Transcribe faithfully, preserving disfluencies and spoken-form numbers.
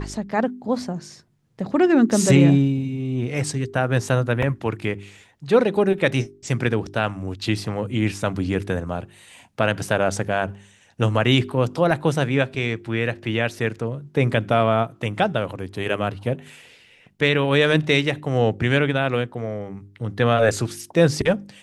a sacar cosas. Te juro que me encantaría. Sí, eso yo estaba pensando también porque yo recuerdo que a ti siempre te gustaba muchísimo ir zambullirte en el mar para empezar a sacar los mariscos, todas las cosas vivas que pudieras pillar, ¿cierto? Te encantaba, te encanta, mejor dicho, ir a mariscar. Pero obviamente ellas como, primero que nada, lo ven como un tema de subsistencia